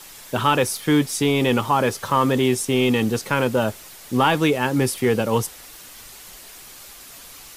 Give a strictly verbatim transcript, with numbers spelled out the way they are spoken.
the hottest food scene and the hottest comedy scene and just kind of the lively atmosphere that